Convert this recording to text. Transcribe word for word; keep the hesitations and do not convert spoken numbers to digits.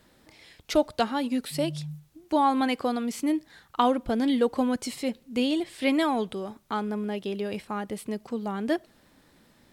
çok daha yüksek. Bu Alman ekonomisinin Avrupa'nın lokomotifi değil freni olduğu anlamına geliyor ifadesini kullandı.